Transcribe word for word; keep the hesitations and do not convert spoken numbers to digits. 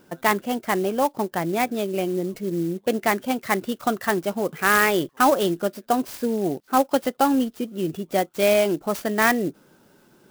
การแข่งขันในโลกของการญาติแยงแรงเงินทุนเป็นการแข่งขันที่ค่อนข้างจะโหดร้ายเฮาเองก็จะต้องสู้เฮาก็จะต้องมีจุดยืนที่จะแจ้งเพราะฉะนั้น